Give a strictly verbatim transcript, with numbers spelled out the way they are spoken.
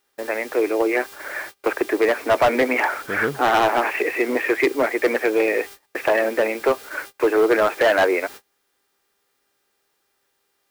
y luego ya pues que tuvieras una pandemia uh-huh. a seis meses, siete, bueno, siete meses de estar en el ayuntamiento, pues yo creo que no espera a nadie, ¿no?